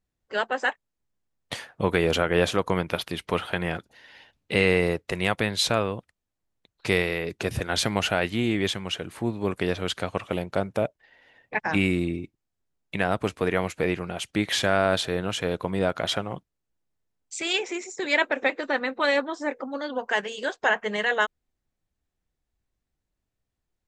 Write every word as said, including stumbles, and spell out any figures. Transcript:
¿Qué va a pasar? Ok, o sea que ya se lo comentasteis, pues genial. Eh, tenía pensado que, que cenásemos allí, viésemos el fútbol, que ya sabes que a Jorge le encanta, Ajá. y, y nada, pues podríamos pedir unas pizzas, eh, no sé, comida a casa, ¿no? Sí, sí, sí, estuviera perfecto. También podemos hacer como unos bocadillos para tener al lado.